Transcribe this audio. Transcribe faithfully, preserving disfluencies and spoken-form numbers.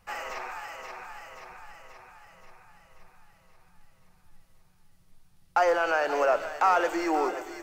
Island I know that all of you